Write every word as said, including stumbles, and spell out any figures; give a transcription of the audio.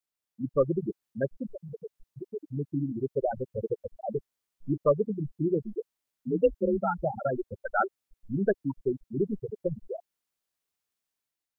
இப்பகுதியில் நச்சுத்தன்மைகள் எண்ணிக்கையில் இருப்பதாக கருதப்பட்டாலும் இப்பகுதியில் சூழலில் மிக குறைவாக ஆராயப்பட்டதால் இந்த கூற்றை உறுதிப்படுத்த முடியாது.